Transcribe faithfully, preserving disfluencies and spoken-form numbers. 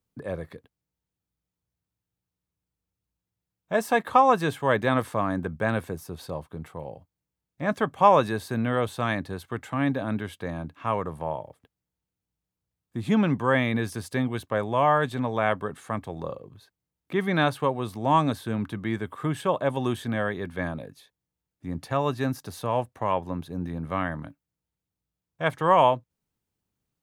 etiquette. As psychologists were identifying the benefits of self-control, anthropologists and neuroscientists were trying to understand how it evolved. The human brain is distinguished by large and elaborate frontal lobes, giving us what was long assumed to be the crucial evolutionary advantage, the intelligence to solve problems in the environment. After all,